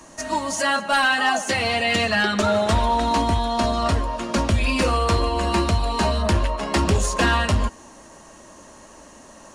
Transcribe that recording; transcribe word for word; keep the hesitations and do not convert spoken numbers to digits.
Excusa para hacer el amor. Y yo buscar